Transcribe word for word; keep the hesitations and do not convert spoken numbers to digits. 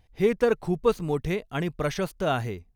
हे तर खूपच मोठे आणि प्रशस्त आहे.